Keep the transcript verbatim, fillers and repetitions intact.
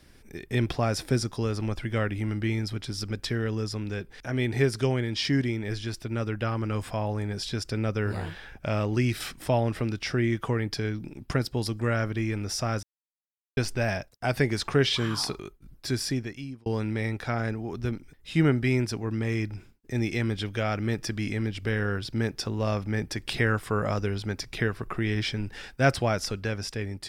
implies physicalism with regard to human beings, which is a materialism that, I mean, his going and shooting is just another domino falling. It's just another yeah. uh, leaf falling from the tree according to principles of gravity and the size. Just that. I think as Christians, wow. to see the evil in mankind, the human beings that were made in the image of God, meant to be image bearers, meant to love, meant to care for others, meant to care for creation. That's why it's so devastating to